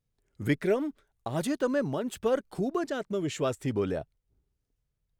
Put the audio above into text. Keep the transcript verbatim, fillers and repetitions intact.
વિક્રમ! આજે તમે મંચ પર ખૂબ જ આત્મવિશ્વાસથી બોલ્યા.